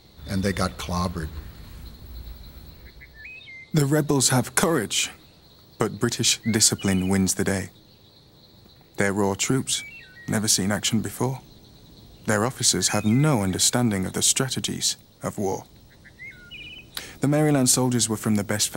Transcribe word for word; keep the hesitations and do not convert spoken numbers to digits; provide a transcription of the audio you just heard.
and they got clobbered. The rebels have courage, but British discipline wins the day. They're raw troops, never seen action before. Their officers have no understanding of the strategies of war. The Maryland soldiers were from the best